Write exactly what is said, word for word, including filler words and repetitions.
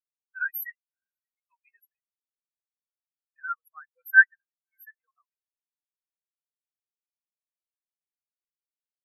that I sent you. He told me his name. And I was like, what's that going to do? He said, he'll help me.